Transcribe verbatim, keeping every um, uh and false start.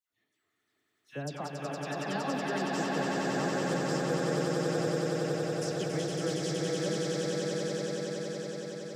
That's now